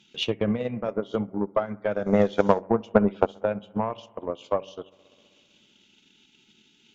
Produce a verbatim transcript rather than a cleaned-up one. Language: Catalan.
L'aixecament va desenvolupar encara més amb alguns manifestants morts per les forces.